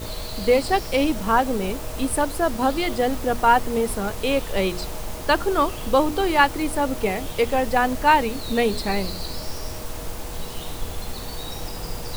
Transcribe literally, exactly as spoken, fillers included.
देशक एहि भागमे ई सबसँ भव्य जलप्रपातमे सँ एक अछि, तखनो बहुतो यात्रीसभकेँ एकर जानकारी नहि छनि।